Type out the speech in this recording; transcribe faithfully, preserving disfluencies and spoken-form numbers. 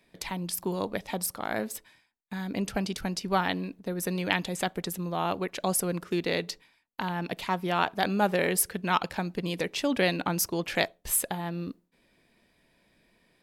attend school with headscarves. Um, in twenty twenty-one, there was a new anti-separatism law, which also included um, a caveat that mothers could not accompany their children on school trips. Um,